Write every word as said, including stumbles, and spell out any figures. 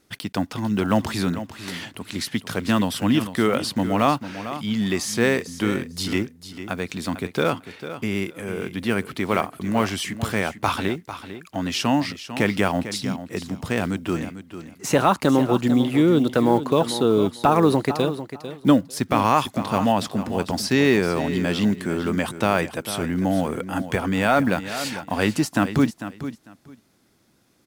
qui est en train de l'emprisonner. Donc il explique très bien dans son livre qu'à ce moment-là, il essaie de dealer avec les enquêteurs et euh, de dire, écoutez, voilà, moi je suis prêt à parler, en échange, quelle garantie êtes-vous prêt à me donner? C'est rare qu'un membre du milieu, notamment en Corse, euh, parle aux enquêteurs? Non, c'est pas rare, contrairement à ce qu'on pourrait penser. Euh, on imagine que l'omerta est absolument euh, imperméable. En réalité, c'est un peu...